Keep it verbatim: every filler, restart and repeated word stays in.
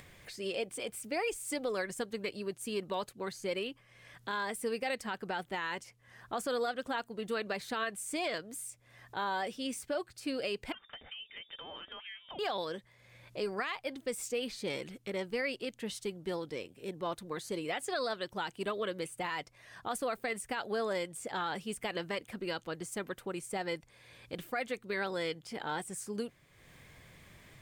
Actually, it's it's very similar to something that you would see in Baltimore City. Uh, so we got to talk about that. Also at eleven o'clock, we'll be joined by Sean Sims. Uh, he spoke to a pet field, a rat infestation in a very interesting building in Baltimore City. That's at eleven o'clock. You don't want to miss that. Also, our friend Scott Willens, uh, he's got an event coming up on December twenty-seventh in Frederick, Maryland. Uh, it's a salute